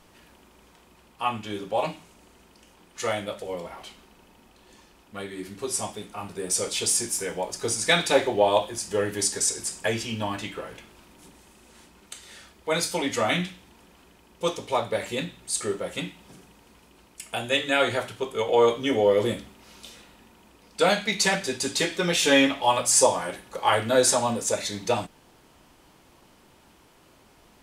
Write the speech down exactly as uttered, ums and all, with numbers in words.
undo the bottom, drain the oil out. Maybe even put something under there so it just sits there, because it's going to take a while. It's very viscous. It's eighty ninety grade. When it's fully drained, put the plug back in, screw it back in, and then now you have to put the oil, new oil in. Don't be tempted to tip the machine on its side. I know someone that's actually done.